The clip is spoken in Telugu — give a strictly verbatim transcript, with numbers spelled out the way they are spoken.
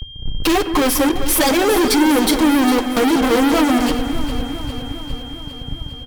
కేక్ కోసం సరైన రుచిని ఎంచుకున్నాము అని భయంగా ఉంది.